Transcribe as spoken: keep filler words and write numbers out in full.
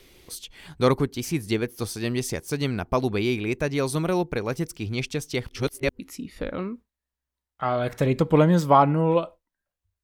Do roku devätnásťstosedemdesiatsedem na palube jej lietadiel zomrelo pri leteckých nešťastiach čocí film, ale který to podle mě zvládnul